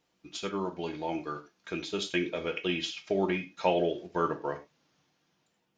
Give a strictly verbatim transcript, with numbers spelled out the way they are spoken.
considerably longer, consisting of at least forty caudal vertebrae.